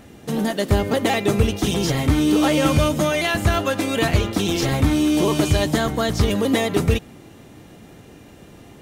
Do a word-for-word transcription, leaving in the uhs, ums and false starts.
Hada ka fada da mulki Jani. To ayo gogo ya saba dura aiki Jani. Ko kasa ta kwace muna da